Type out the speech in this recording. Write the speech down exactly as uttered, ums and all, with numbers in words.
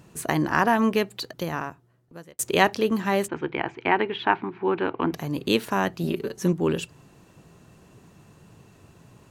es einen Adam gibt, der übersetzt Erdling heißt, also der aus Erde geschaffen wurde, und eine Eva, die symbolisch